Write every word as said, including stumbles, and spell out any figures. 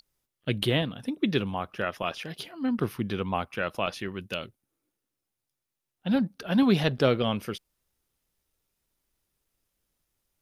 Again, I think we did a mock draft last year. I can't remember if we did a mock draft last year with Doug. I know I know we had Doug on for